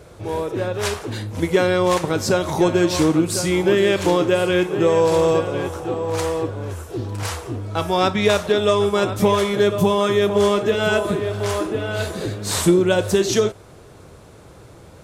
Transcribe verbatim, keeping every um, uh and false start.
مادرت میگن امام حسن خودش رو سینه مادرت داد، اما ابی عبدالله اومد پایین پای مادر صورتشو